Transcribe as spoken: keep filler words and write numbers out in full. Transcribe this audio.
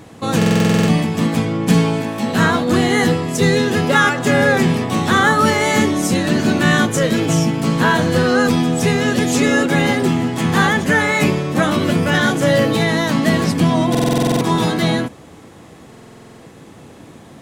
I went to the doctor, I went to the mountains, I looked to the children, I drank from the fountain, yeah, there's more than